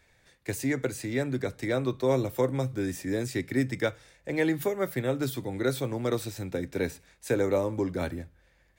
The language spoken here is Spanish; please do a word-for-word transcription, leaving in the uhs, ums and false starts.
que sigue persiguiendo y castigando todas las formas de disidencia y crítica en el informe final de su Congreso número sesenta y tres, celebrado en Bulgaria.